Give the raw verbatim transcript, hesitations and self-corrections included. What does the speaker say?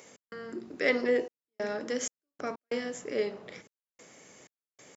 Mm, and uh, yeah, there's papayas and